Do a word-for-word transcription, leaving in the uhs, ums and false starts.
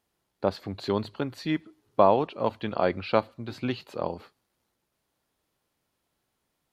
Das Funktionsprinzip baut auf den Eigenschaften des Lichts auf.